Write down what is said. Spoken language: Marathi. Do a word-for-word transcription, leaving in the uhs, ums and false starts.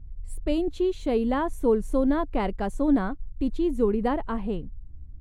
स्पेनची शैला सोल्सोना कॅर्कासोना तिची जोडीदार आहे.